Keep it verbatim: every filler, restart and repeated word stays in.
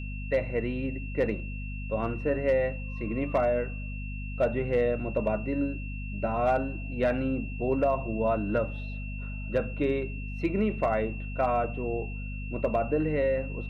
तहरीर करें। तो आंसर है सिग्निफायर का जो है मुतबादिल दाल यानी बोला हुआ लफ्ज़, जबकि सिग्निफाइड का जो मुतबादिल है उस